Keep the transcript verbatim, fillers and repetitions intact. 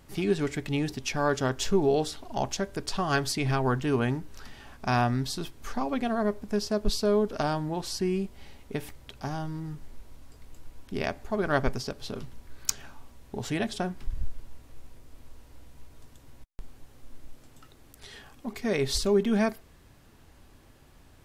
fuse which we can use to charge our tools. I'll check the time, see how we're doing. Um, this is probably going to wrap up this episode. Um, we'll see if... Um, yeah, probably going to wrap up this episode. We'll see you next time. Okay, so we do have